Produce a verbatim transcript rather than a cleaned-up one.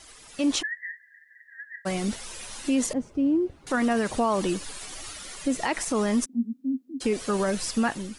In China, he is esteemed for another quality, his excellence in the substitute for roast mutton.